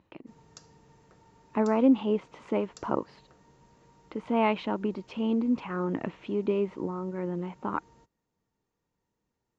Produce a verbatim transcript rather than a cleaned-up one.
I write in haste to save post, to say I shall be detained in town a few days longer than I thought.